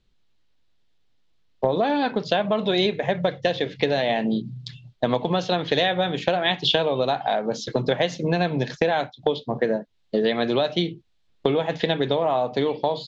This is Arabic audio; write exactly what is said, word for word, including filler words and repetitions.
والله انا كنت ساعات برضو ايه بحب اكتشف كده يعني. لما اكون مثلا في لعبه مش فارقه معايا تشتغل ولا لا، بس كنت بحس اننا بنخترع طقوسنا كده، زي ما دلوقتي كل واحد فينا بيدور على طريقه الخاص.